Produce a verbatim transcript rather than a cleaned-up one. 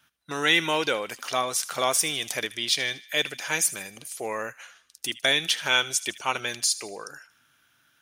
Marie modeled clothing in television advertisement for the Benchham's department store.